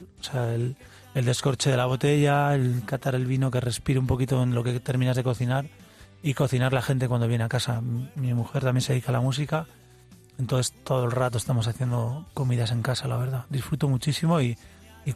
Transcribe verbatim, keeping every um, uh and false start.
O sea, el, el descorche de la botella, el catar el vino, que respire un poquito en lo que terminas de cocinar y cocinar la gente cuando viene a casa. Mi mujer también se dedica a la música, entonces todo el rato estamos haciendo comidas en casa, la verdad. Disfruto muchísimo y, y